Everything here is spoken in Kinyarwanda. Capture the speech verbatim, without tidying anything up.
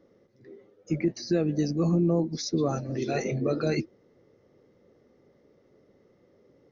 Ibyo tuzabigezwaho no gusobanurira imbaga